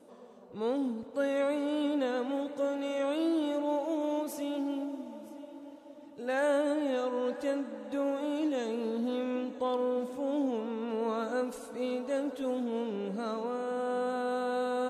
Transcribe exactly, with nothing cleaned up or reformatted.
مهطعين مقنعي رؤوسهم لا يرتد إليهم طرفهم وأفئدتهم هواء